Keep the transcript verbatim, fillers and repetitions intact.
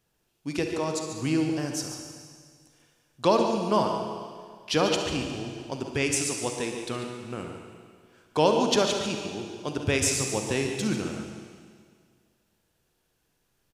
we get God's real answer. God will not judge people on the basis of what they don't know. God will judge people on the basis of what they do know.